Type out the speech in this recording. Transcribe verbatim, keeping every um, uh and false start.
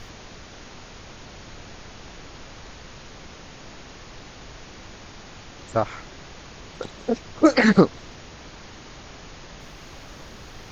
صح.